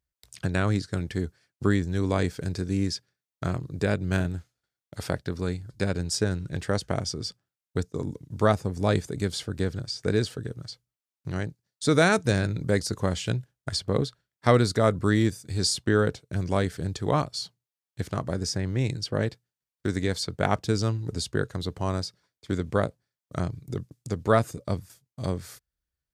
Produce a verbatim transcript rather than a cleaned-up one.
And now he's going to breathe new life into these um, dead men, effectively dead in sin and trespasses, with the breath of life that gives forgiveness, that is forgiveness. All right? So that then begs the question, I suppose, how does God breathe his spirit and life into us, if not by the same means, right? Through the gifts of baptism, where the Spirit comes upon us, through the breath, um, the the breath of of